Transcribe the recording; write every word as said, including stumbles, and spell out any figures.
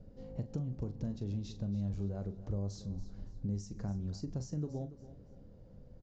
É tão importante a gente também ajudar o próximo nesse caminho. Se está sendo bom,